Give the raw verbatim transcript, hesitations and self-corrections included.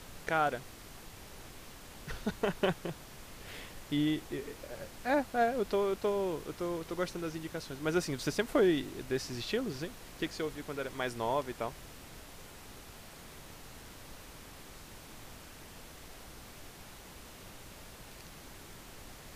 Cara. E... É, é, eu tô, eu tô, eu tô, eu tô gostando das indicações. Mas assim, você sempre foi desses estilos, hein? O que, que você ouviu quando era mais nova e tal?